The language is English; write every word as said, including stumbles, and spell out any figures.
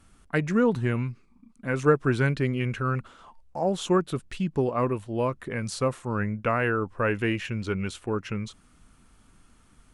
I drilled him, as representing in turn all sorts of people out of luck and suffering dire privations and misfortunes.